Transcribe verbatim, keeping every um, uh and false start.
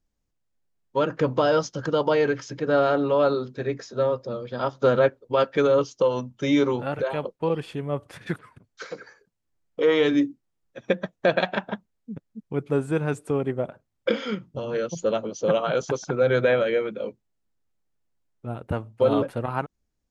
واركب بقى يا اسطى كده بايركس كده بقى، اللي هو التريكس دوت، أنا مش عارف ده، راكب بقى كده يا اسطى ونطير وبتاع. اركب بورشي ما بت... هي دي. وتنزلها ستوري بقى. اه يا اسطى، لا بصراحه يا اسطى السيناريو ده يبقى جامد قوي. لا طب آه، ولا. بصراحة